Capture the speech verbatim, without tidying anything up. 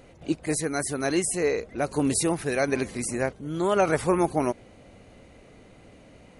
y que se nacionalice la Comisión Federal de Electricidad, no la reforma con lo